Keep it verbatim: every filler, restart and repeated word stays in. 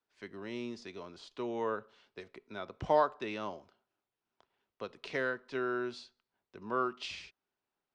figurines. They go in the store. They've now the park they own, but the characters, the merch,